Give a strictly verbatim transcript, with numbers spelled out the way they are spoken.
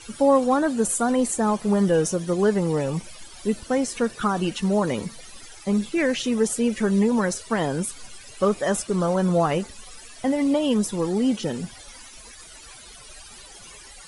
Before one of the sunny south windows of the living room, we placed her cot each morning, and here she received her numerous friends, both Eskimo and white, and their names were legion.